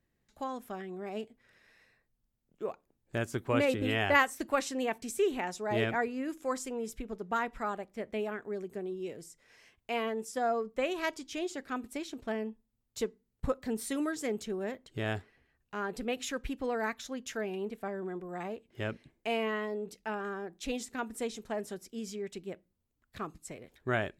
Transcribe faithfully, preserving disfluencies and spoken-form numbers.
qualifying, right? That's the question, Maybe yeah. That's the question the F T C has, right? Yep. Are you forcing these people to buy product that they aren't really going to use? And so they had to change their compensation plan to put consumers into it. Yeah. Uh, to make sure people are actually trained, if I remember right. Yep. And uh, change the compensation plan so it's easier to get compensated. Right.